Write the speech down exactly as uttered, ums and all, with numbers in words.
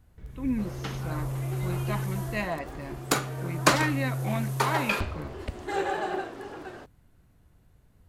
Tunnissa, kui tahan teada, kui palju on aika.